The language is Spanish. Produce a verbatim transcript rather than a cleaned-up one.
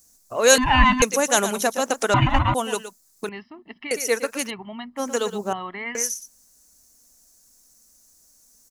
Obvio, en el tiempo se ganó mucha plata, pero con lo con eso es que es cierto que llegó un momento donde los jugadores